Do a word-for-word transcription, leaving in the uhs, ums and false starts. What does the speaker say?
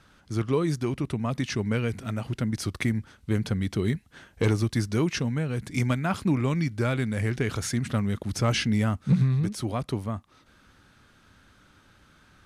זאת לא הזדהות אוטומטית שאומרת אנחנו תמיד צודקים והם תמיד טועים, אלא זאת הזדהות שאומרת אם אנחנו לא נדע לנהל את היחסים שלנו עם הקבוצה השנייה mm-hmm. בצורה טובה,